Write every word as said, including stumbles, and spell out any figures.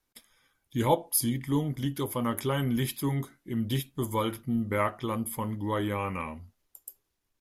Die Hauptsiedlung liegt auf einer kleinen Lichtung im dicht bewaldeten Bergland von Guayana.